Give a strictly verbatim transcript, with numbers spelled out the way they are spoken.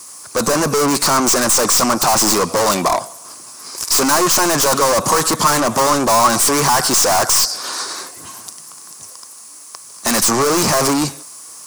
But then the baby comes and it's like someone tosses you a bowling ball. So now you're trying to juggle a porcupine, a bowling ball, and three hacky sacks. And it's really heavy,